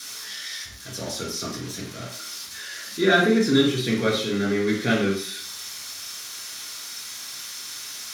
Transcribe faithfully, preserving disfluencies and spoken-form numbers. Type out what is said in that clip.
That's also something to think about. Yeah, I think it's an interesting question. I mean, we've kind of